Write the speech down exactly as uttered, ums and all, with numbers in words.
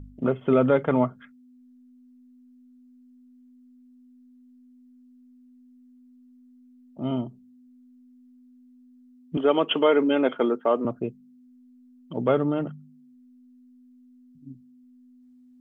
بس الأداء كان وحش. امم زي ماتش بايرن ميونخ اللي صعدنا فيه، وبايرن ميونخ